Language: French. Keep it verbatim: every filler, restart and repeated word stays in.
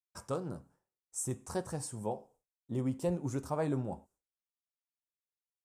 cartonne, c'est très très souvent les week-ends où je travaille le moins.